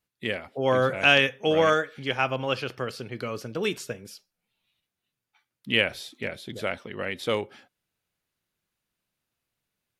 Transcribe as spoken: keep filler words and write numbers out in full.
Yeah. Or exactly. uh, or right. you have a malicious person who goes and deletes things. Yes, yes, exactly, yeah. right. So